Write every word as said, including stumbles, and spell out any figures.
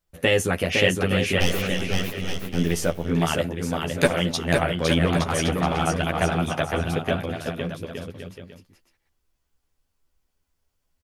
Tesla che ha scelto non deve essere proprio male, proprio male, però in generale poi non fa la calamita, quello che sappiamo.